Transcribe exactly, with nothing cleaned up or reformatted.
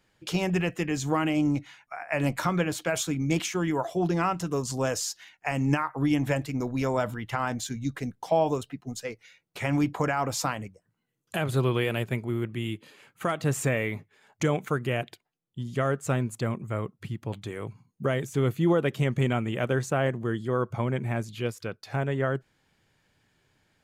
candidate that is running, an incumbent especially, make sure you are holding on to those lists and not reinventing the wheel every time, so you can call those people and say, can we put out a sign again? Absolutely. And I think we would be fraught to say, don't forget, yard signs don't vote, people do, right? So if you are the campaign on the other side where your opponent has just a ton of yard